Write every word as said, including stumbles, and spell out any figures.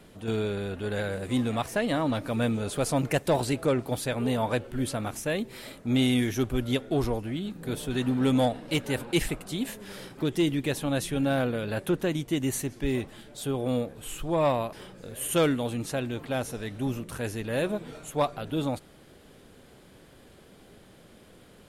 de, de la ville de Marseille. Hein. On a quand même soixante-quatorze écoles concernées en REP plus, à Marseille. Mais je peux dire aujourd'hui que ce dédoublement est effectif. Côté éducation nationale, la totalité des C P seront soit seuls dans une salle de classe avec douze ou treize élèves, soit à deux enseignants.